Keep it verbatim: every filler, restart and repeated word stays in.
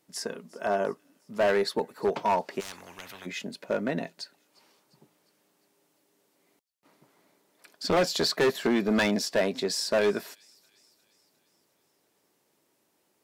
to uh, various what we call R P M or revolutions per minute. So let's just go through the main stages. So the